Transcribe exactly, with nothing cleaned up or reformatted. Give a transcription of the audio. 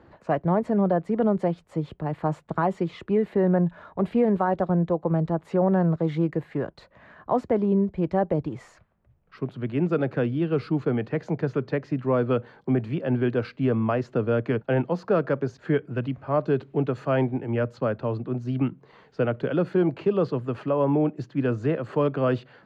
Seit neunzehnhundertsiebenundsechzig bei fast dreißig Spielfilmen und vielen weiteren Dokumentationen Regie geführt. Aus Berlin Peter Beddies. Schon zu Beginn seiner Karriere schuf er mit Hexenkessel, Taxi Driver und mit Wie ein wilder Stier Meisterwerke. Einen Oscar gab es für The Departed unter Feinden im Jahr zweitausendsieben. Sein aktueller Film Killers of the Flower Moon ist wieder sehr erfolgreich.